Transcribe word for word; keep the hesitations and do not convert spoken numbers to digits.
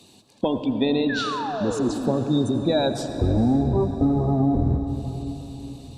Funky vintage. This is funky as it gets.